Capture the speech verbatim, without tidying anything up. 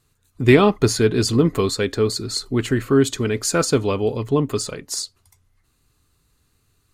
The opposite is lymphocytosis, which refers to an excessive level of lymphocytes.